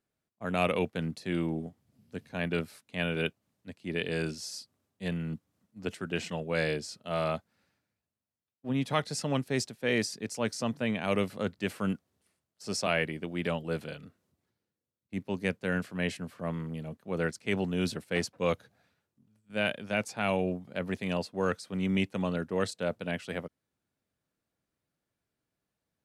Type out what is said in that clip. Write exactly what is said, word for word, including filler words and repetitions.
are not open to the kind of candidate Nikita is in the traditional ways. Uh, when you talk to someone face to face, it's like something out of a different society that we don't live in. People get their information from, you know, whether it's cable news or Facebook. That that's how everything else works. When you meet them on their doorstep and actually have a